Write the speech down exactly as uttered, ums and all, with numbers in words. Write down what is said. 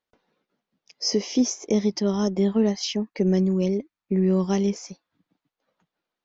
Ce fils héritera des relations que Manuel lui aura laissées.